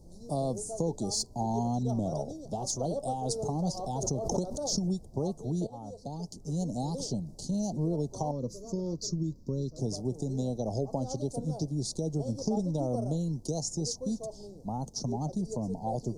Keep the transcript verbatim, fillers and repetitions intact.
of Focus on Metal. That's right, as promised, after a quick two-week break, we are back in action. Can't really call it a full two-week break because within there, got a whole bunch of different interviews scheduled, including our main guest this week, Mark Tremonti from Alter